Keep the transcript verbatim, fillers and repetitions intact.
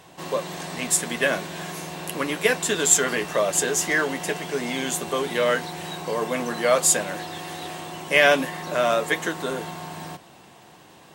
what needs to be done. When you get to the survey process, here we typically use the Boatyard or Windward Yacht Center. And uh, Victor, the